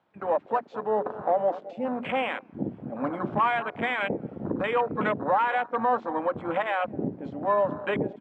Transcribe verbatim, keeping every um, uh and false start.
into a flexible, almost tin can. And when you fire the cannon, they open up right at the muzzle, and what you have is the world's biggest